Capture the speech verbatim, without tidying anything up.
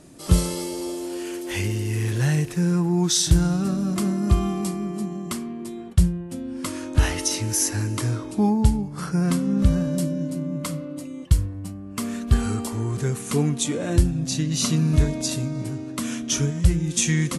黑夜来的无声，爱情散的无痕，刻骨的风卷起心的情，吹去